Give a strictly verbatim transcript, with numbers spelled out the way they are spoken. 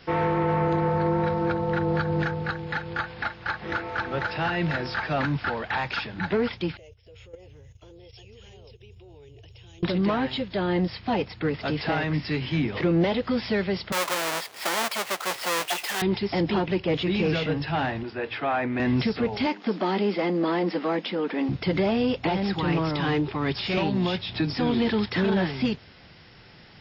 The time has come for action. Birth defects are forever unless you have to be born. A time the March of Dimes fights birth defects. A time to heal. Through medical service programs, scientific research, a time to and public education. These are the times that try men's To souls. Protect the bodies and minds of our children, today That's and tomorrow. That's why it's time for a change. So much to do. So little time.